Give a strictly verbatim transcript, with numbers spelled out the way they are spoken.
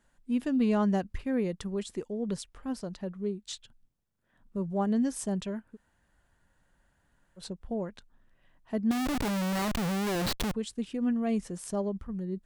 even beyond that period to which the oldest present had reached. The one in the center, for support, had numbered the amount of years to which the human race is seldom permitted